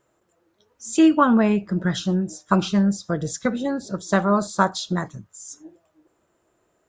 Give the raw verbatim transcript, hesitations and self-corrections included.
See one-way compression functions for descriptions of several such methods.